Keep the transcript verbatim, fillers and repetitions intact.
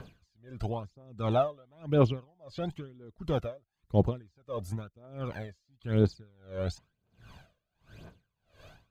six mille trois cents dollars. Le maire Bergeron mentionne que le coût total comprend les sept ordinateurs ainsi qu'un... Euh,